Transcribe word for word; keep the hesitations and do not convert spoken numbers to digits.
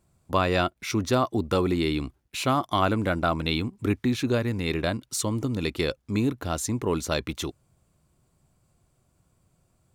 ബായ ഷുജാ ഉദ് ദൗലയെയും ഷാ ആലം രണ്ടാമനെയും ബ്രിട്ടീഷുകാരെ നേരിടാൻ സ്വന്തം നിലയ്ക്ക് മീർ ഖാസിം പ്രോത്സാഹിപ്പിച്ചു.